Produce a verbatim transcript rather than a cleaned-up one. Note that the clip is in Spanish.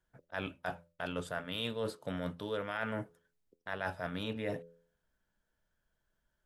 a, a- a los amigos como tú, hermano, a la familia.